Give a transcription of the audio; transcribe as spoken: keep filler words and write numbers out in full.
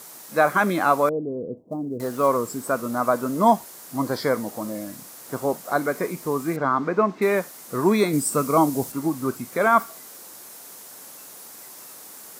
در همین اوایل اسفند هزار و سیصد و نود و نه منتشر میکنه که خب البته این توضیح رو هم بدم که روی اینستاگرام گفتگو دو تیکه رفت.